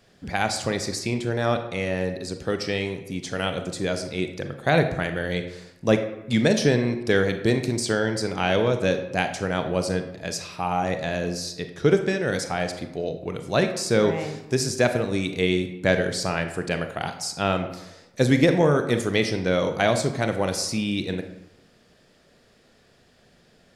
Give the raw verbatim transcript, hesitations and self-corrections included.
past twenty sixteen turnout and is approaching the turnout of the two thousand eight Democratic primary. Like you mentioned, there had been concerns in Iowa that that turnout wasn't as high as it could have been or as high as people would have liked. So right. This is definitely a better sign for Democrats. Um, as we get more information, though, I also kind of want to see in the